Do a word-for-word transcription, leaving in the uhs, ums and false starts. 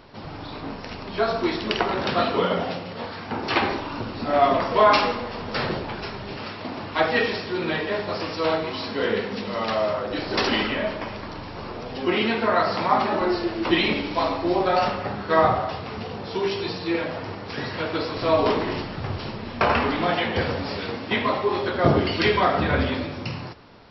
Сейчас поясню, что это такое. В отечественной этносоциологической дисциплине принято рассматривать три подхода к сущности этносоциологии. Понимание этноса. Три подхода таковы. Примордиализм,